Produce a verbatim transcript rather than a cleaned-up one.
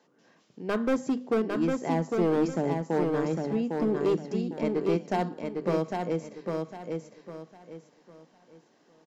Number sequence Number is S zero seven four nine three two eight D and the date of birth is